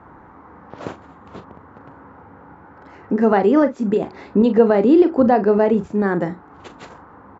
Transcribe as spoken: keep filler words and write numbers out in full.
Говорила тебе, не говорили, куда говорить надо.